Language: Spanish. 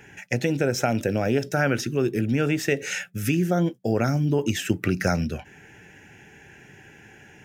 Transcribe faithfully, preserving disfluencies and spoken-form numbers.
Esto es interesante, ¿no? Ahí está el versículo, el mío dice, vivan orando y suplicando.